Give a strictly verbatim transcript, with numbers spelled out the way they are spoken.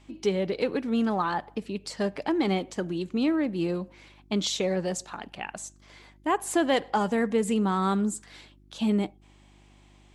did, it would mean a lot if you took a minute to leave me a review and share this podcast. That's so that other busy moms can